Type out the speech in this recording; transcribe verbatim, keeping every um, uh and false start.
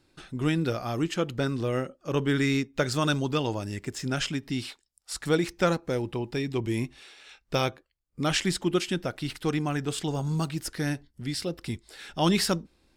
Grinda a Richard Bandler robili tzv. Modelovanie. Keď si našli tých skvelých terapeutov tej doby, tak našli skutočne takých, ktorí mali doslova magické výsledky. A o nich sa